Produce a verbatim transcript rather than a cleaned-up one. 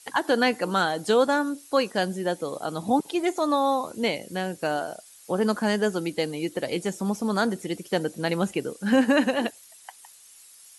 あとなんかまあ、冗談っぽい感じだと、あの、本気でその、ね、なんか、俺の金だぞみたいなの言ったら、え、じゃあそもそもなんで連れてきたんだってなりますけど。